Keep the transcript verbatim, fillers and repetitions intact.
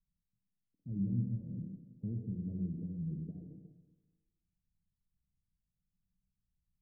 A young parent also lowered down his diet.